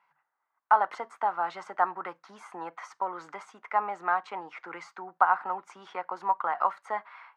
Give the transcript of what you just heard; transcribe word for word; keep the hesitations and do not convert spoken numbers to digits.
Ale představa, že se tam bude tísnit spolu s desítkami zmáčených turistů páchnoucích jako zmoklé ovce,